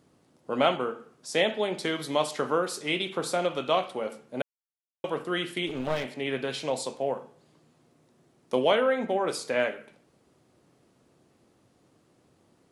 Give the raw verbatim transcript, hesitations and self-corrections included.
Remember, sampling tubes must traverse eighty percent of the duct width, and over three feet in length need additional support. The wiring board is staggered.